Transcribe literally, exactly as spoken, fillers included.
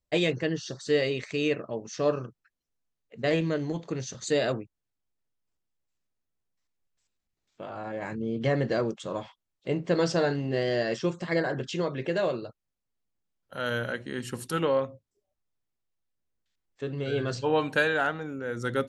ايا كان الشخصيه ايه، خير او شر، دايما متقن الشخصيه قوي. فيعني جامد قوي بصراحه. انت مثلا آه، شفت حاجه لالباتشينو قبل كده ولا؟ آه، أكيد شفت له اه. فيلم ايه مثلا؟ هو متهيألي عامل ذا جاد